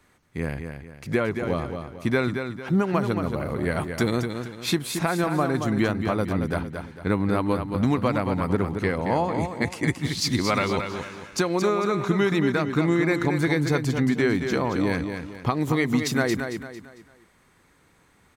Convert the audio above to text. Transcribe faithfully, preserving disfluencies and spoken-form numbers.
예, 기대할 거야. 기대를 한 명만 하셨나봐요. 예, 아무튼 십사 년 만에 준비한 발라드입니다. 여러분들 한번 눈물바다 한번 만들어볼게요. 예, 기대해 주시기 바라고. 자, 오늘은 금요일입니다. 금요일에 검색 앤 차트 준비되어 있죠. 예, 방송에 미친 아이.